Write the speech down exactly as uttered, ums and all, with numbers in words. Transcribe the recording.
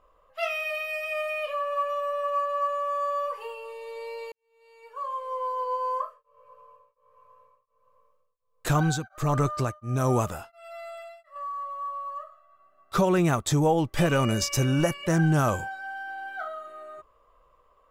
Comes a product like no other, calling out to all pet owners to let them know